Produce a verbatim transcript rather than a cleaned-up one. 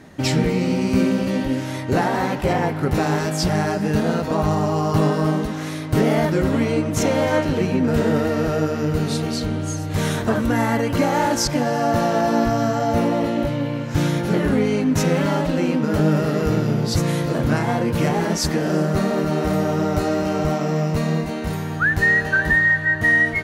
Tree, like acrobats having a ball. They're the ring-tailed lemurs of Madagascar. The ring-tailed lemurs of Madagascar.